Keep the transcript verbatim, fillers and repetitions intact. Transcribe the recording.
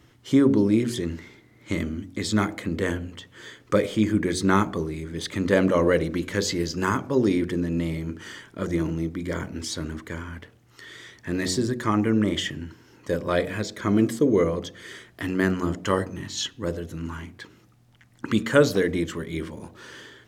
He who believes in him is not condemned, but he who does not believe is condemned already, because he has not believed in the name of the only begotten Son of God. And this is the condemnation, that light has come into the world, and men love darkness rather than light, because their deeds were evil.